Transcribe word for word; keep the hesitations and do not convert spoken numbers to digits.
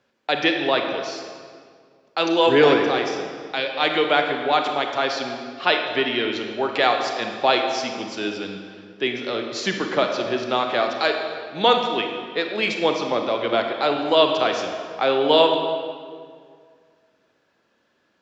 I didn't like this. I love really? Mike Tyson. I, I go back and watch Mike Tyson hype videos and workouts and fight sequences and things, uh, super cuts of his knockouts. I monthly, at least once a month, I'll go back. I love Tyson. I love